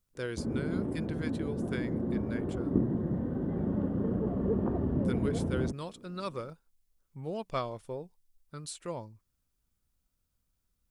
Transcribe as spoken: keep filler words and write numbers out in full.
There is no individual thing in nature than which there is not another more powerful and strong.